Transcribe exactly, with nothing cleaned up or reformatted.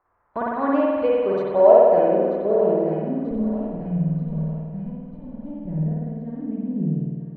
उन्होंने फिर कुछ और तर्ज और लगाई।